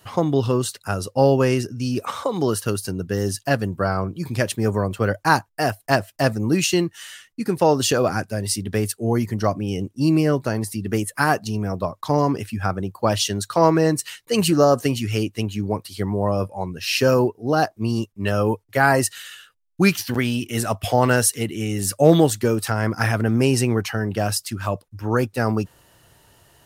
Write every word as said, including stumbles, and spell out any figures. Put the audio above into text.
humble host, as always, the humblest host in the biz, Evan Brown. You can catch me over on Twitter at F F Evan Lucian. You can follow the show at Dynasty Debates, or you can drop me an email, dynastydebates at gmail dot com, if you have any questions, comments, things you love, things you hate, things you want to hear more of on the show. Let me know. Guys, week three is upon us. It is almost go time. I have an amazing return guest to help break down week